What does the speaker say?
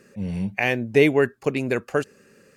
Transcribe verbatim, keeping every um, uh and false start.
Mm-hmm. And they were putting their personal